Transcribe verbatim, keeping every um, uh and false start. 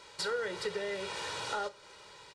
Missouri today. Uh,